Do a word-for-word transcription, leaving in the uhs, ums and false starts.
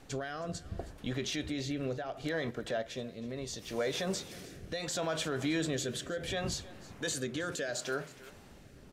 rounds. You could shoot these even without hearing protection in many situations. Thanks so much for your views and your subscriptions. This is the Gear Tester.